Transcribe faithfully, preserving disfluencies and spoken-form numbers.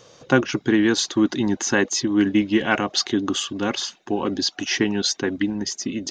Также приветствует инициативы Лиги арабских государств по обеспечению стабильности и